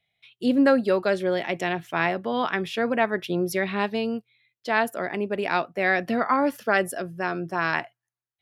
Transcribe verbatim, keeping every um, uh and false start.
Even though yoga is really identifiable, I'm sure whatever dreams you're having, Jess, or anybody out there, there are threads of them that